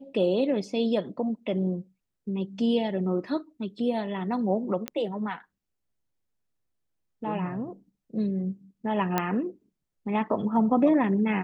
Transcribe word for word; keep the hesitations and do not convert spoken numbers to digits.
kế rồi xây dựng công trình này kia rồi nội thất này kia là nó ngốn đống tiền không ạ? Lo Đúng rồi. lắng. Ừ, lo lắng lắm. Mà ra cũng không có biết làm thế nào.